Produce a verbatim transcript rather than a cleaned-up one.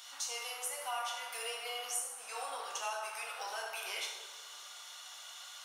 Çevrenize karşı görevlerinizin yoğun olacağı bir gün olabilir.